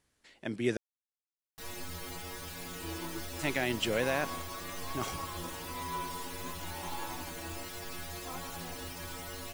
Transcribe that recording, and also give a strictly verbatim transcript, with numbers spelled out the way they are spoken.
and be the... Think I enjoy that? No.